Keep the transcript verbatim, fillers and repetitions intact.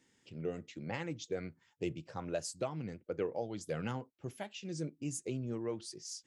can learn to manage them, they become less dominant, but they're always there. Now, perfectionism is a neurosis.